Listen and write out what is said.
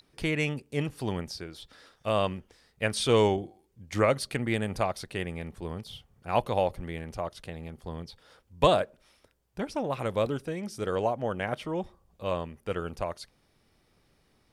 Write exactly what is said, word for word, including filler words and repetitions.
intoxicating influences. Um, and so drugs can be an intoxicating influence. Alcohol can be an intoxicating influence. But there's a lot of other things that are a lot more natural um, that are intoxicating.